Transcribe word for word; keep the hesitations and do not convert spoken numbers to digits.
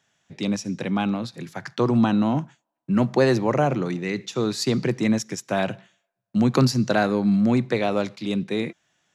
tienes entre manos, el factor humano, no puedes borrarlo y de hecho siempre tienes que estar muy concentrado, muy pegado al cliente